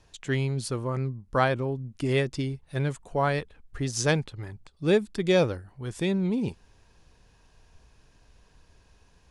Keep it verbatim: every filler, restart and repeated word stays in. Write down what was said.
Streams of unbridled gaiety and of quiet presentiment live together within me.